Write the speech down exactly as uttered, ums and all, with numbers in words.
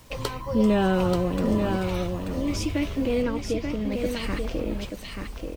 No, no. Let me see if I can get an L P S in like a package. Like a package.